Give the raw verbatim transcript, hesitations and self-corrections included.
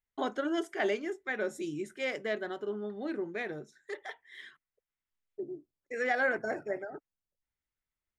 Otros dos caleños, pero sí, es que de verdad nosotros somos muy rumberos. Eso ya lo notaste, ¿no?